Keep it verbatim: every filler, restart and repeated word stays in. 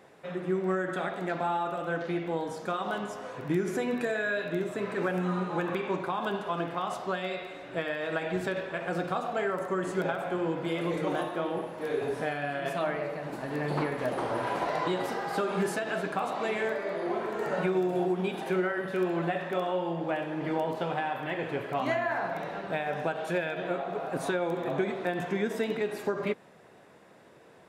You were talking about other people's comments. Do you think? Uh, do you think when when people comment on a cosplay, uh, like you said, as a cosplayer, of course, you have to be able to let go. Uh, Sorry, I can. I didn't hear that. Yeah, so you said as a cosplayer, you need to learn to let go when you also have negative comments. Yeah. Uh, but uh, so, do you, and do you think it's for people?